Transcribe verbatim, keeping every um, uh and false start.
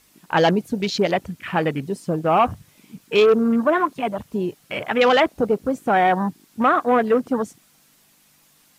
alla Mitsubishi Electric Halle di Düsseldorf. E mh, volevamo chiederti, eh, abbiamo letto che questo è un- ma uno degli ultimi